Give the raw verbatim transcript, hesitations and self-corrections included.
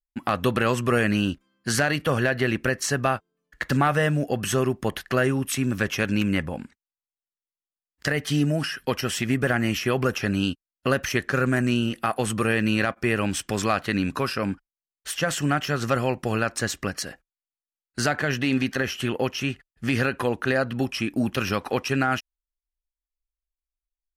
a dobre ozbrojení zarito hľadeli pred seba k tmavému obzoru pod tlejúcim večerným nebom. Tretí muž, o čosi vyberanejšie oblečený, lepšie krmený a ozbrojený rapierom s pozláteným košom, z času na čas vrhol pohľad cez plece. Za každým vytreštil oči, vyhrkol kliatbu či útržok očenáš